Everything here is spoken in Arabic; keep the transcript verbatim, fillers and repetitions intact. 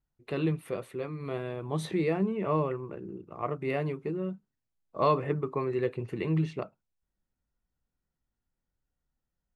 اتكلم في افلام آه، مصري يعني، اه الم- العربي يعني وكده. اه بحب الكوميدي، لكن في الانجليش لا.